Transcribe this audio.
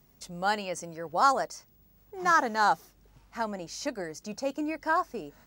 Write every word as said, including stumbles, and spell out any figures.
How much money is in your wallet? Not enough. How many sugars do you take in your coffee?